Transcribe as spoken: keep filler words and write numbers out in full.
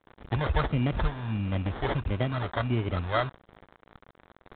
Una parte en marcha donde fue su programa de cambio gradual